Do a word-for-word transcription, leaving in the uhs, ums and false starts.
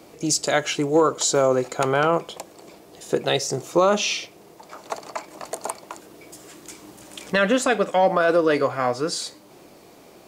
these to actually work. So they come out, they fit nice and flush. Now, just like with all my other Lego houses,